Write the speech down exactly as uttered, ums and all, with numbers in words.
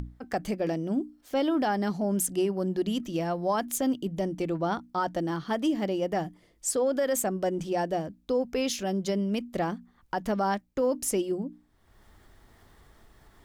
ಕಥೆಗಳನ್ನು ಫೆಲುಡಾನ ಹೋಮ್ಸ್‌ಗೆ ಒಂದು ರೀತಿಯ ವಾಟ್ಸನ್ ಇದ್ದಂತಿರುವ ಆತನ ಹದಿಹರೆಯದ ಸೋದರಸಂಬಂಧಿಯಾದ ತೋಪೇಶ್ ರಂಜನ್ ಮಿತ್ರ ಅಥವಾ ಟೋಪ್ಸೆಯು